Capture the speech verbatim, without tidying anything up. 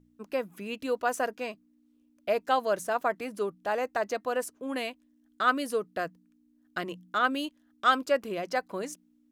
सामकें वीट येवपासारकें! एका वर्साफाटीं जोडटाले ताचेपरस उणें आमी जोडटात, आनी आमी आमच्या ध्येयाच्या खंयच